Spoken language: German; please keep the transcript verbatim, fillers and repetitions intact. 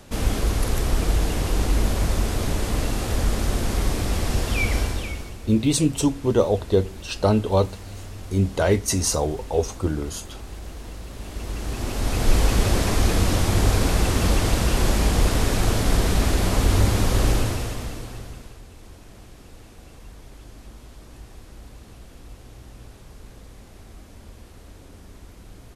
In diesem Zug wurde auch der Standort in Deizisau aufgelöst.